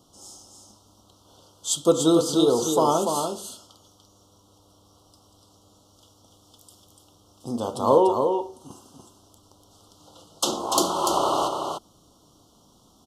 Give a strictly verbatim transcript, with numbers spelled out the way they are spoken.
Super zero three zero five. In that hole.